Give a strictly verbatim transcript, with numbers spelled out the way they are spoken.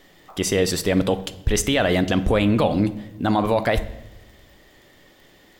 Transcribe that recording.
i seriesystemet och prestera egentligen på en gång. När man bevakar ett